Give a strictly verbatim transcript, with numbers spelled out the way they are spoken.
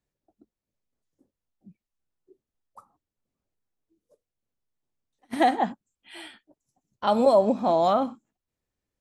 Ông ủng hộ